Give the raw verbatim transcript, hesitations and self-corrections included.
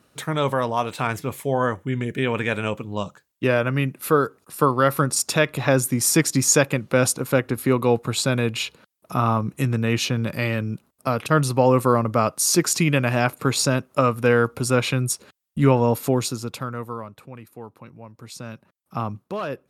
turn over a lot of times before we may be able to get an open look. Yeah, and I mean, for for reference, Tech has the sixty-second best effective field goal percentage um, in the nation, and uh, turns the ball over on about sixteen point five percent of their possessions. U L L forces a turnover on twenty-four point one percent. Um, but